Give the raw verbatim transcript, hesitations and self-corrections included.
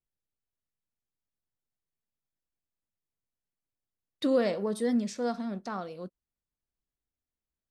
对，我觉得你说的很有道理。我